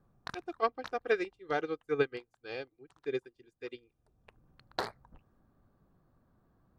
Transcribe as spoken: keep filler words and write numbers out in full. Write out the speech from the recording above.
De certa forma, pode estar presente em vários outros elementos, né? Muito interessante eles terem